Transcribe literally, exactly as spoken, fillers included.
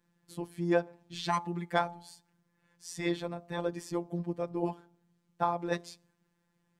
Sofia já publicados, seja na tela de seu computador, tablet,